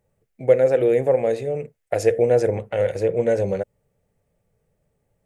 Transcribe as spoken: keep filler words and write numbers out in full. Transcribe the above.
Buena salud de información. Hace una, serma- hace una semana